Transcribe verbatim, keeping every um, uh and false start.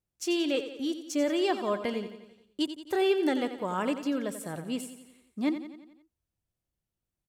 കൊച്ചിയിലെ ഈ ചെറിയ ഹോട്ടലിൽ ഇത്രയും നല്ല ക്വാളിറ്റിയുള്ള സർവീസ് ഞാൻ